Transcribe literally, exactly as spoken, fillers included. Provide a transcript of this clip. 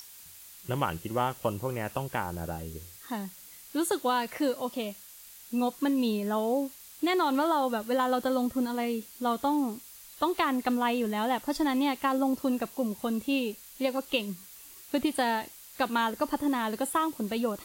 น้ำหวานคิดว่าคนพวกนี้ต้องการอะไรค่ะรู้สึกว่าคือโอเคงบมันมีแล้วแน่นอนว่าเราแบบเวลาเราจะลงทุนอะไรเราต้องต้องการกำไรอยู่แล้วแหละเพราะฉะนั้นเนี่ยการลงทุนกับกลุ่มคนที่เรียกว่าเก่งเพื่อที่จะกลับมาแล้วก็พัฒนาแล้วก็สร้างผลประโยชน์